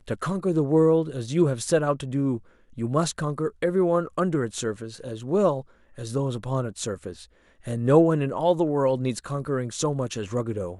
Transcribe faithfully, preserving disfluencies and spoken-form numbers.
To conquer the world as you have set out to do, you must conquer everyone under its surface as well as those upon its surface, and no one in all the world needs conquering so much as Ruggedo.